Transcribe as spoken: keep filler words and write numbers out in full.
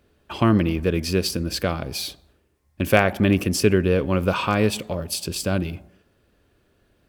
harmony that exists in the skies. In fact, many considered it one of the highest arts to study.